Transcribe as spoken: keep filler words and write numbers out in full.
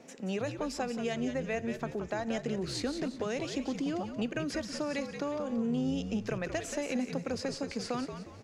Ni responsabilidad, ni deber, ni facultad, ni atribución del Poder Ejecutivo, ni pronunciarse sobre esto, ni intrometerse en estos procesos que son